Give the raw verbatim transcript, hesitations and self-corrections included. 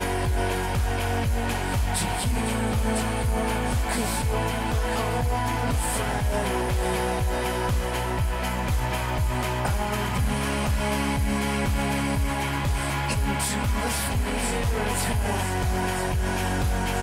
to you, 'cause you're my only friend. I'll be into the spirit.